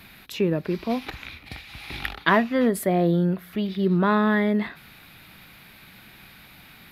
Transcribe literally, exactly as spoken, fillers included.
to the people. After the saying, free him man,